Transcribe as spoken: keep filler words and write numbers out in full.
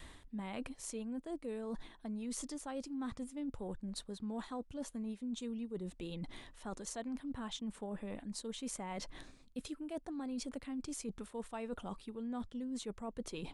Meg, seeing that the girl, unused to deciding matters of importance, was more helpless than even Julie would have been, felt a sudden compassion for her, and so she said, "If you can get the money to the county seat before five o'clock, you will not lose your property."